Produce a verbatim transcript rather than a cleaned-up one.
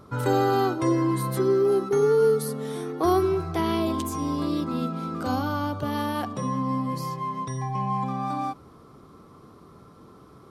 Vorhus umteilt seine Gaben aus.